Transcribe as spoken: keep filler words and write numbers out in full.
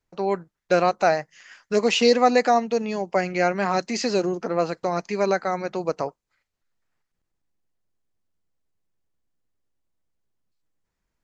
तो वो डराता है। देखो शेर वाले काम तो नहीं हो पाएंगे यार, मैं हाथी से जरूर करवा सकता हूँ, हाथी वाला काम है, तो बताओ।